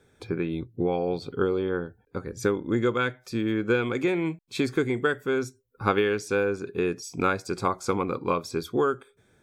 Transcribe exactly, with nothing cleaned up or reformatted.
to the walls earlier. Okay, so we go back to them again. She's cooking breakfast. Javier says it's nice to talk to someone that loves his work.